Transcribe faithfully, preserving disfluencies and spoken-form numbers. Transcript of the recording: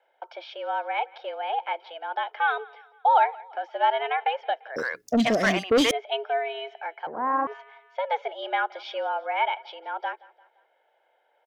to shiwaredqa at gmail dot com or post about it in our Facebook group. And for any business inquiries or collabs, send us an email to shiwared at gmail dot com.